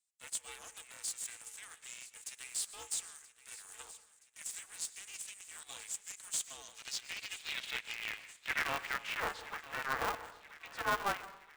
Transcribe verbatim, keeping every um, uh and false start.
That's why on the Massive Fan of Therapy and today's sponsor, BetterHelp. If there is anything in your life, big or small, that is negatively affecting you, get it off your chest with BetterHelp. It's an online